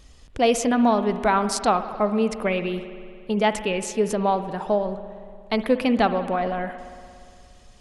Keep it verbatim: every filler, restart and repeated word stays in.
Place in a mold with brown stock or meat gravy. In that case, use a mold with a hole, and cook in double boiler.